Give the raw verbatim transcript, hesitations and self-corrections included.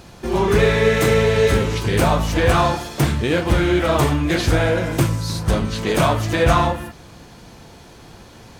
Steht auf, steht auf, ihr Brüder und ihr Schwestern, steht auf, steht auf.